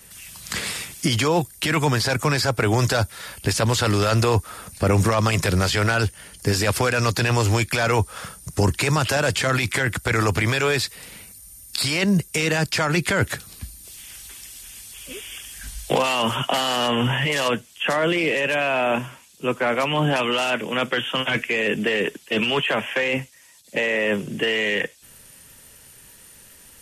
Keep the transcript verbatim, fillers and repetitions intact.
Y yo quiero comenzar con esa pregunta. Le estamos saludando para un programa internacional. Desde afuera no tenemos muy claro por qué matar a Charlie Kirk, pero lo primero es, ¿quién era Charlie Kirk? Wow, um, you know, Charlie era lo que acabamos de hablar, una persona que de, de mucha fe, eh, de